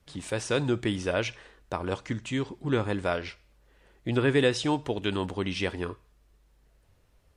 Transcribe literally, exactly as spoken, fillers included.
qui façonnent nos paysages par leur culture ou leur élevage. Une révélation pour de nombreux Ligériens.